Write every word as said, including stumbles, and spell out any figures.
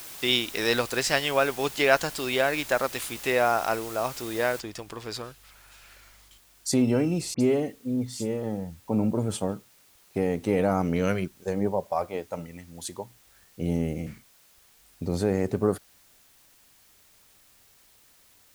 Sí, de los trece años igual vos llegaste a estudiar guitarra, te fuiste a algún lado a estudiar, tuviste un profesor. Sí, yo inicié, inicié con un profesor que, que era amigo de mi, de mi papá, que también es músico. Y entonces este profesor